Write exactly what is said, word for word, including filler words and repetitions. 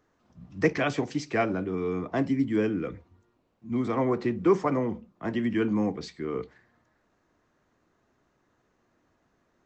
Déclaration fiscale, là, le individuel. Nous allons voter deux fois non individuellement parce que